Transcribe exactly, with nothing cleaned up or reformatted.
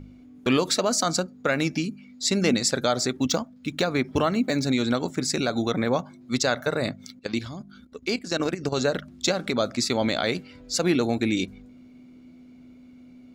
तो लोकसभा सांसद प्रणीति शिंदे ने सरकार से पूछा कि क्या वे पुरानी पेंशन योजना को फिर से लागू करने का विचार कर रहे हैं। यदि हाँ, तो एक जनवरी दो हज़ार चार के बाद की सेवा में आए सभी लोगों के लिए